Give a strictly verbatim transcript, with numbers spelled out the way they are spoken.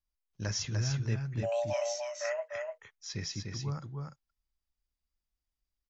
La ciudad de Pittsburgh se sitúa